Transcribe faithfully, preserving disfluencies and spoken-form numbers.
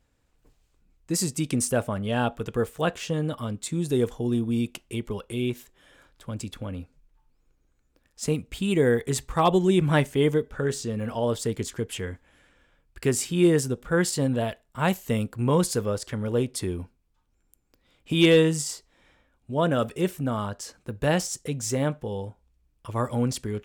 This is Deacon Stefan Yap with a reflection on Tuesday of Holy Week, April eighth, twenty twenty. Saint Peter is probably my favorite person in all of sacred scripture because he is the person that I think most of us can relate to. He is one of, if not, the best example of our own spiritual